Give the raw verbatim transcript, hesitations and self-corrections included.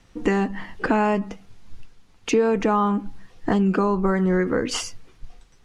the Kad, Jiuzhong, and Goulburn rivers.